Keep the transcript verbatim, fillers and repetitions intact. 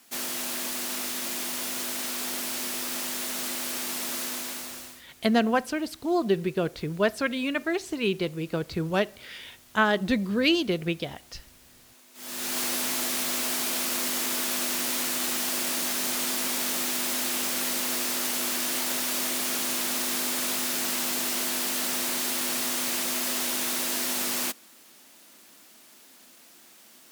And then what sort of school did we go to? What sort of university did we go to? What uh, degree did we get?